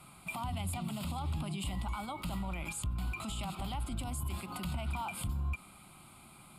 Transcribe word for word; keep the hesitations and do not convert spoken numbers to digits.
five and seven o'clock position to unlock the motors. Push up the left joystick to take off.